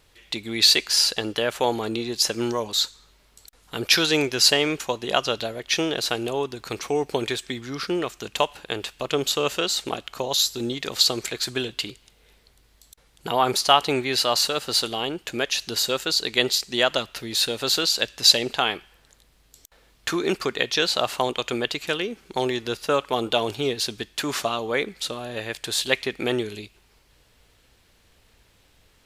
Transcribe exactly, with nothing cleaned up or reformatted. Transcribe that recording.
degree six and therefore my needed seven rows. I'm choosing the same for the other direction, as I know the control point distribution of the top and bottom surface might cause the need of some flexibility. Now I'm starting V S R surface align to match the surface against the other three surfaces at the same time. Two input edges are found automatically, only the third one down here is a bit too far away, so I have to select it manually.